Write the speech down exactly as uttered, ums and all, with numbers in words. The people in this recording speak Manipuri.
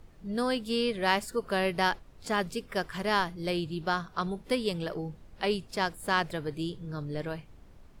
ꯅꯣꯏꯒꯤ ꯔꯥꯏꯁ ꯀꯨꯀꯔꯗ ꯆꯥꯖꯤꯛꯀ ꯈꯔ ꯂꯩꯔꯤꯕ ꯑꯃꯨꯛꯇ ꯌꯦꯡꯂꯛꯎ, ꯑꯩ ꯆꯥꯛ ꯆꯥꯗ꯭ꯔꯕꯗꯤ ꯉꯝꯂꯔꯣꯏ꯫